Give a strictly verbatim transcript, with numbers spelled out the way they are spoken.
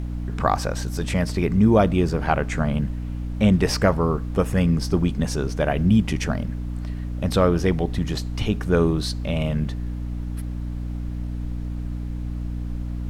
your process. It's a chance to get new ideas of how to train and discover the things, the weaknesses that I need to train. And so I was able to just take those and